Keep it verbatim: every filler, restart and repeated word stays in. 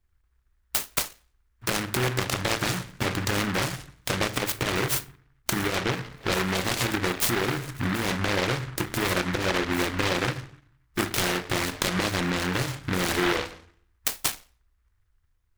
Gang tye ka kabati ma kigamba kabati palace kiyabo wai maka alip acel mia aboro ki pyera aboro wiye aboro ikayo pa kabaka manga me aryo.